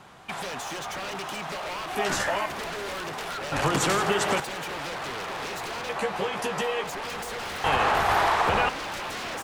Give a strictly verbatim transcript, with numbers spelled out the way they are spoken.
Defense just trying to keep the offense off the board and preserve this potential victory. He's got to complete the dig. And now